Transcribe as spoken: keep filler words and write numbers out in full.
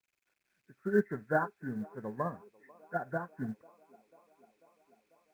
It creates a vacuum for the lungs. That vacuum